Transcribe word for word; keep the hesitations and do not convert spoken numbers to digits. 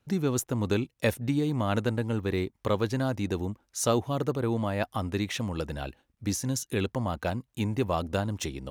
വ്യവസ്ഥ മുതൽ എഫ്ഡിഐ മാനദണ്ഡങ്ങൾ വരെ പ്രവചനാതീതവും സൗഹാർദ്ദപരവുമായ അന്തരീക്ഷം ഉള്ളതിനാൽ ബിസിനസ് എളുപ്പമാക്കാൻ ഇന്ത്യ വാഗ്ദാനം ചെയ്യുന്നു.